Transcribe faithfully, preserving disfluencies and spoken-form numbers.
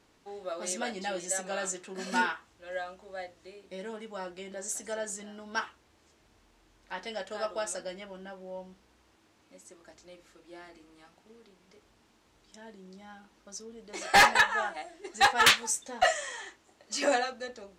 Osimanyi nawe zisigala zituluma. Nolankubadde. Era oli bwagenda zisigala zinnuma. Ate nga toba kwasaganye bonna bwomu. Nesibu kati n'ebifo byalinnya nkuwulidde. Byalinya. Oziwulidde zikamaga. Zi five star. Jewala gato